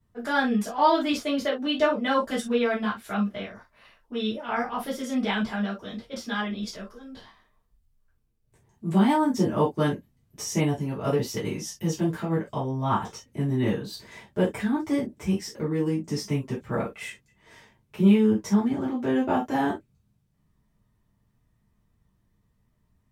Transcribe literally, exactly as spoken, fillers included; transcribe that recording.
guns, all of these things that we don't know because we are not from there. We Our office is in downtown Oakland. It's not in East Oakland. Violence in Oakland, to say nothing of other cities, has been covered a lot in the news, but Compton takes a really distinct approach. Can you tell me a little bit about that?